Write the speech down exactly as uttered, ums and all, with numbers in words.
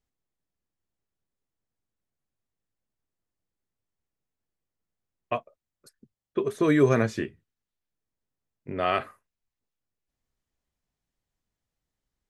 あ、そ、そういうお話。な、